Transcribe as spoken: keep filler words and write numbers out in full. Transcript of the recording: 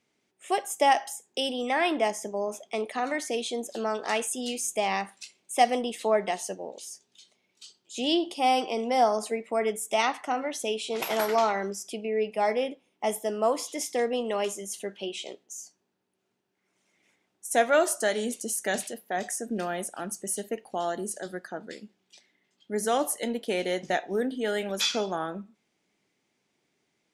Footsteps, eighty-nine decibels, and conversations among I C U staff, seventy-four decibels. G, Kang, and Mills reported staff conversation and alarms to be regarded as the most disturbing noises for patients. Several studies discussed effects of noise on specific qualities of recovery. Results indicated that wound healing was prolonged